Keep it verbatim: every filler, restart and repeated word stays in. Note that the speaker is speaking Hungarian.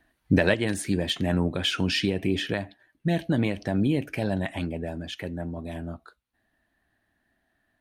De legyen szíves, ne nógasson sietésre, mert nem értem, miért kellene engedelmeskednem magának.